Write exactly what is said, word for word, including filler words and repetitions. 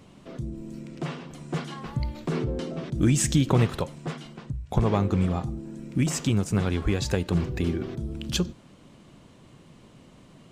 ウイスキーコネクト。この番組はウイスキーのつながりを増やしたいと思っているちょっと